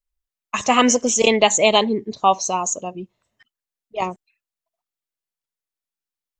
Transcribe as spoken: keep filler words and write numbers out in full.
Ach, da haben sie gesehen, dass er dann hinten drauf saß, oder wie? Ja.